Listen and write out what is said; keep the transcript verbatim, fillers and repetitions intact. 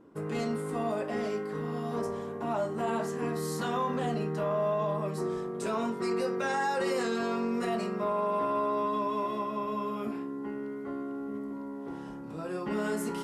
Been for a cause, our lives have so many doors. Don't think about him anymore. But it was a